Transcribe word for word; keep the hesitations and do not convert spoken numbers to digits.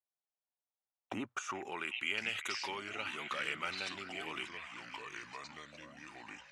Tipsu oli pienehkö koira, jonka emännän nimi oli.